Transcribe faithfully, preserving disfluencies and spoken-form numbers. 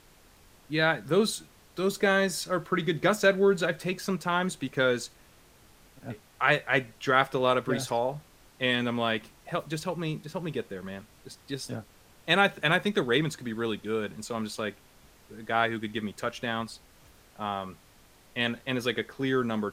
Yeah, those those guys are pretty good. Gus Edwards, I've taken sometimes because yeah. I I draft a lot of Breece yeah. Hall, and I'm like, help, just help me, just help me get there, man. Just just, yeah. and I and I think the Ravens could be really good, and so I'm just like, a guy who could give me touchdowns, um, and and is like a clear number